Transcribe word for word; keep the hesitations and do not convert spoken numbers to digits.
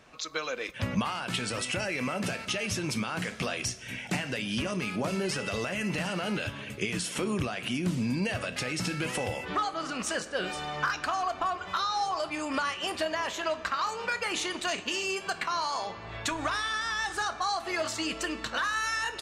March is Australia Month at Jason's Marketplace, and the yummy wonders of the land down under is food like you never tasted before. Brothers and sisters, I call upon all of you, my international congregation, to heed the call, to rise up off your seats and climb